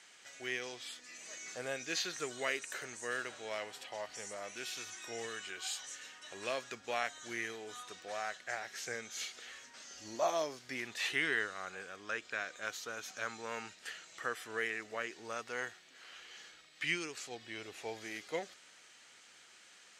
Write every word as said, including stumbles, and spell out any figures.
wheels. And then this is the white convertible I was talking about. This is gorgeous. I love the black wheels, the black accents. Love the interior on it. I like that S S emblem, perforated white leather. Beautiful, beautiful vehicle.